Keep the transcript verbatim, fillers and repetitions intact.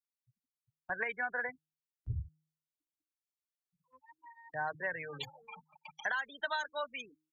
മറ്റേ ലൈറ്റ് മാത്രം രാത്രി അറിയുള്ളൂ. എടാ അടിയത്തെ പാർക്ക് ഓഫി